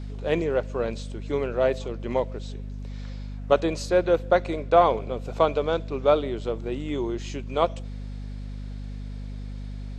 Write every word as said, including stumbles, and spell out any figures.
any reference to human rights or democracy. But instead of backing down on the fundamental values of the E U, it should not